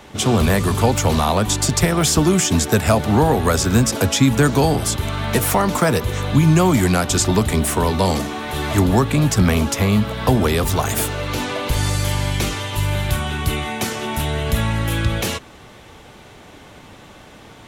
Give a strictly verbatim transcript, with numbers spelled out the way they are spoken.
and agricultural knowledge to tailor solutions that help rural residents achieve their goals. At Farm Credit, we know you're not just looking for a loan. You're working to maintain a way of life.